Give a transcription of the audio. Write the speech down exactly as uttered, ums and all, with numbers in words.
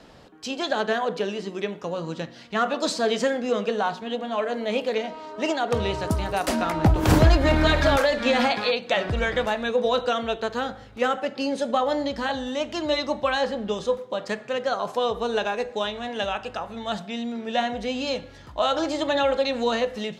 चीज़ें ज़्यादा हैं और जल्दी से वीडियो में कवर हो जाए। यहाँ पे कुछ सजेशन भी होंगे लास्ट में जो मैंने ऑर्डर नहीं करे हैं, लेकिन आप लोग ले सकते हैं अगर आपका काम है तो। मैंने फ्लिपकार्ट से ऑर्डर किया है एक कैलकुलेटर। भाई मेरे को बहुत काम लगता था। यहाँ पे तीन सौ बावन दिखा, लेकिन मेरे को पड़ा है सिर्फ दो सौ पचहत्तर का। ऑफर ऑफर लगा के कॉइन वाइन लगा के काफ़ी मस्त डील में मिला है मुझे ये। और अगली चीज़ मैंने ऑर्डर करी वो है फिलिप्स